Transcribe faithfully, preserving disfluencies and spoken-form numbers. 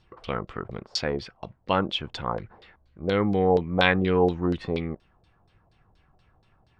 flow improvement. Saves a bunch of time. No more manual routing